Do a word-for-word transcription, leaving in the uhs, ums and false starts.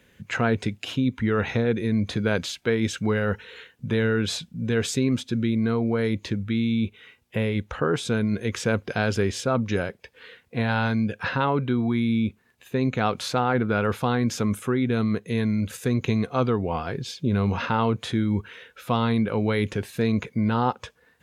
try to keep your head into that space where there's there seems to be no way to be a person except as a subject. And how do we think outside of that or find some freedom in thinking otherwise? You know, how to find a way to think not